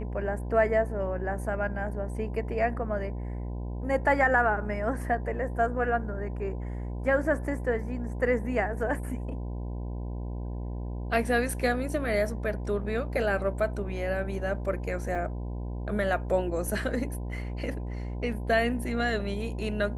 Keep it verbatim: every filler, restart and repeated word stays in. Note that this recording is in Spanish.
tipo las toallas o las sábanas o así, que te digan como de, neta, ya lávame, o sea, te le estás volando de que ya usaste estos jeans tres días o así. Ay, ¿sabes qué? A mí se me haría súper turbio que la ropa tuviera vida porque, o sea, me la pongo, ¿sabes? Es- Está encima de mí y no